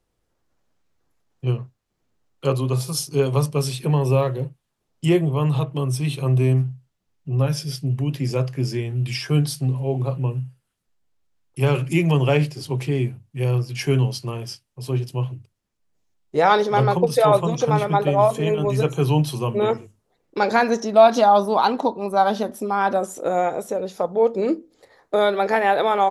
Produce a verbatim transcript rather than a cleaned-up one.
Ja. Also das ist, äh, was, was ich immer sage. Irgendwann hat man sich an dem nicesten Booty satt gesehen, die schönsten Augen hat man. Ja, irgendwann reicht es. Okay, ja, sieht schön aus, nice. Was soll ich jetzt machen? Ja, und ich meine, Dann man kommt guckt es ja drauf auch so an, schon kann mal, ich wenn mit man den draußen Fehlern irgendwo dieser sitzt, Person ne? zusammenleben? Man kann sich die Leute ja auch so angucken, sage ich jetzt mal, das äh, ist ja nicht verboten. Und man kann ja halt immer noch